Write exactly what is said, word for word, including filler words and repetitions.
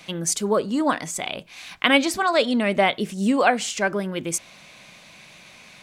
things to what you want to say. And I just want to let you know that if you are struggling with this,